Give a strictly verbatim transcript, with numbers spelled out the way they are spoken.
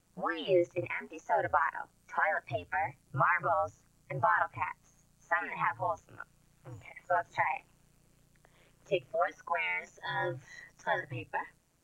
We used an empty soda bottle, toilet paper, marbles, and bottle caps, some that have holes in them. Okay, so let's try it. Take four squares of toilet paper,